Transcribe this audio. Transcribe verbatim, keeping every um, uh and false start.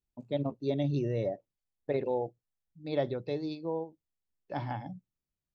que no tienes idea. Pero mira, yo te digo, ajá,